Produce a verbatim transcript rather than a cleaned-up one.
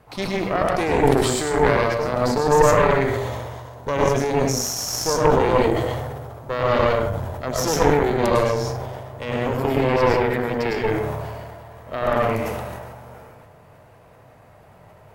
keep you updated for sure, guys. I'm so sorry that it's been so late, but I'm still here with you guys, and hopefully you guys are here for me too. Um,